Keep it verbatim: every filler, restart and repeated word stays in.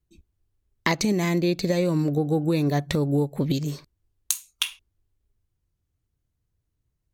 ate n'andeeterayo omugogo gw'engatta ogwokubiri.